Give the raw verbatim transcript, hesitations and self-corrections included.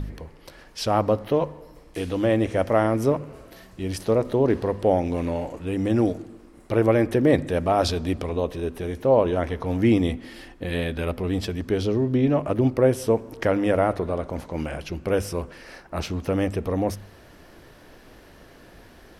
Sabato e domenica a pranzo i ristoratori propongono dei menù prevalentemente a base di prodotti del territorio, anche con vini eh, della provincia di Pesaro Urbino, ad un prezzo calmierato dalla Confcommercio, un prezzo assolutamente promozionale.